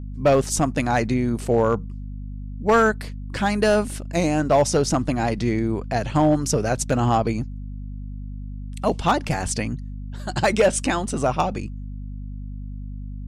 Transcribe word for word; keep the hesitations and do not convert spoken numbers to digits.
both something I do for work, kind of, and also something I do at home, so that's been a hobby. Oh, podcasting, I guess, counts as a hobby.